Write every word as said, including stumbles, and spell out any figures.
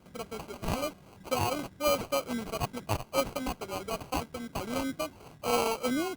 profesionales se ha dispuesto iniciar a aplicar este material de asfalto en caliente eh, en un